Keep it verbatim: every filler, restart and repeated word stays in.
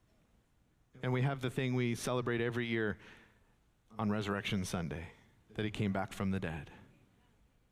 And we have the thing we celebrate every year on Resurrection Sunday, that he came back from the dead.